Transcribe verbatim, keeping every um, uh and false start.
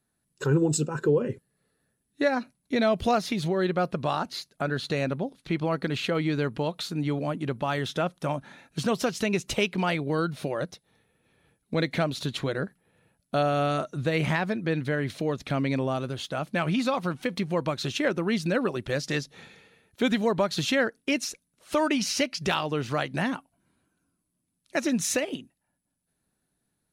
kind of wants to back away. Yeah. You know, plus he's worried about the bots. Understandable. If people aren't going to show you their books and you want you to buy your stuff, don't. There's no such thing as take my word for it when it comes to Twitter. Uh, they haven't been very forthcoming in a lot of their stuff. Now, he's offered fifty-four bucks a share. The reason they're really pissed is fifty-four bucks a share. It's thirty-six dollars right now. That's insane.